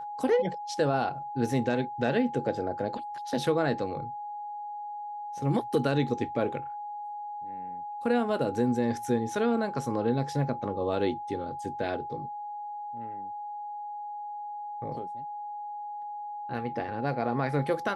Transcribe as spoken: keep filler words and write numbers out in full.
これに関しては別にだる、だるいとかじゃなくない。これに関してはしょうがないと思う。そのもっとだるいこといっぱいあるから。うん、これはまだ全然普通に、それはなんかその連絡しなかったのが悪いっていうのは絶対あると思う。うん。そうですね。あ、みたいな。だからまあその極端